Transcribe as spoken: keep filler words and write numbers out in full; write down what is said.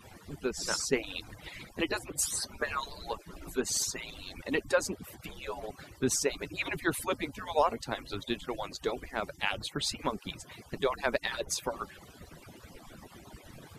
the no. same. And it doesn't smell the same. And it doesn't feel the same. And even if you're flipping through, a lot of times those digital ones don't have ads for sea monkeys and don't have ads for